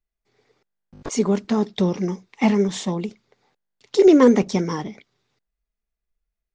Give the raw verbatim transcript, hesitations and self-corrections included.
Si guardò attorno, erano soli. Chi mi manda a chiamare?